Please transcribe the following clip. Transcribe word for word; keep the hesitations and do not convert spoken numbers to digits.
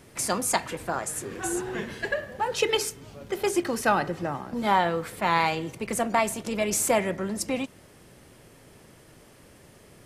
Some sacrifices. Won't you miss the physical side of life? No, Faith, because I'm basically very cerebral and spiritual.